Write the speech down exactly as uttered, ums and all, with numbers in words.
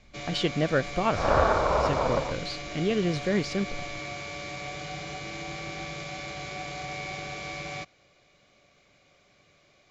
I should never have thought of that, said Porthos, and yet it is very simple.